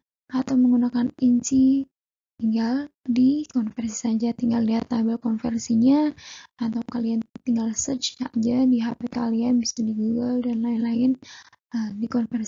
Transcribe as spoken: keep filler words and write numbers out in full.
atau menggunakan inci, tinggal dikonversi saja, tinggal lihat tabel konversinya, atau kalian tinggal search aja di H P kalian, bisa di Google dan lain-lain, uh, dikonversi